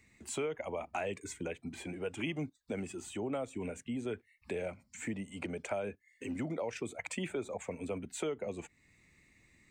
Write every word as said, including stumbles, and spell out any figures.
Bezirk, aber alt ist vielleicht ein bisschen übertrieben. Nämlich ist Jonas, Jonas Giese, der für die I G Metall im Jugendausschuss aktiv ist, auch von unserem Bezirk, also